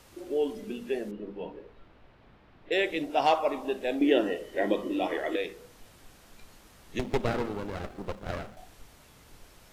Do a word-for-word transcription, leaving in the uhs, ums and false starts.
बोल मिलते हैं बुजुर्गों में। एक इंतहा पर इब्न तैमिया है रहमतुल्लाह अलैह, जिनको बारे में मैंने आपको बताया।